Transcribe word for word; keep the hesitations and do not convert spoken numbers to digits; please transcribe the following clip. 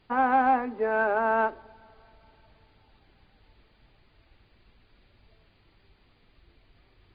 حاجة